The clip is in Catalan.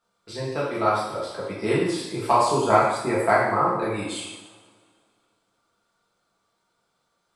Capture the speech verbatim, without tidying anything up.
Presenta pilastres, capitells i falsos arcs diafragma de guix.